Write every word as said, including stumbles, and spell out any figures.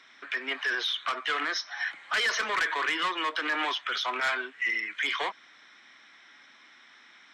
pendiente de sus panteones. Ahí hacemos recorridos, no tenemos personal eh, fijo.